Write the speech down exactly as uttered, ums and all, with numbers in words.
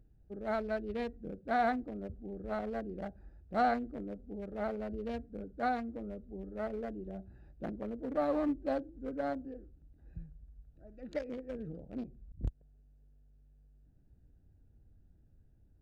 purra la diretto tan con la purra la dirà tan con la purra la diretto tan con la purra la dirà tan con la purra un pezzo da del che è il suono